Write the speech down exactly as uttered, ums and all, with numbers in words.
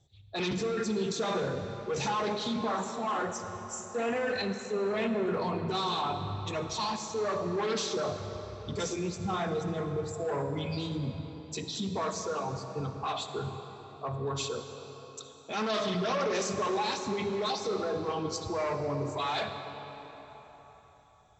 and encouraging each other with how to keep our hearts centered and surrendered on God in a posture of worship, because in this time as never before, we need to keep ourselves in a posture of worship. And I don't know if you noticed, but last week we also read Romans twelve, one to five.